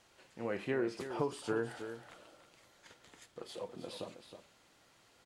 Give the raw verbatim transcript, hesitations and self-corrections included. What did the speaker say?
Anyway, here is the poster. Let's open this up.